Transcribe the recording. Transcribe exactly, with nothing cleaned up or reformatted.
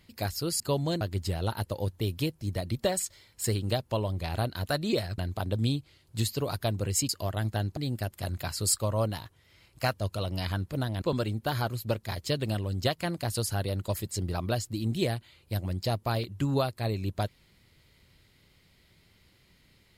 Kasus common gejala atau O T G tidak dites sehingga pelonggaran atau dia dan pandemi justru akan berisiko orang tanpa meningkatkan kasus corona. Kata kelengahan penanganan, pemerintah harus berkaca dengan lonjakan kasus harian covid sembilan belas di India yang mencapai dua kali lipat.